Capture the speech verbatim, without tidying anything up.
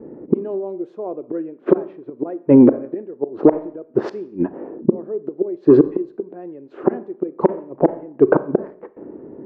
He no longer saw the brilliant flashes of lightning that at intervals lighted up the scene, nor heard the voices of his companions frantically calling upon him to come back.